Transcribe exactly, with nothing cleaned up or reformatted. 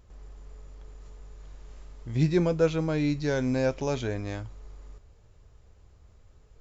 видимо даже мои идеальные отложения